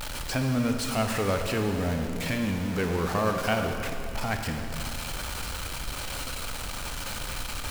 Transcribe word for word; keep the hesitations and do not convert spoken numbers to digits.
Ten minutes after that cablegram came, they were hard at it, packing.